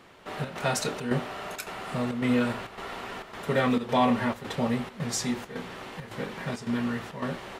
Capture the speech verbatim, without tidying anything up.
and it passed it through. Uh, let me uh, go down to the bottom half of twenty and see if it, if it has a memory for it.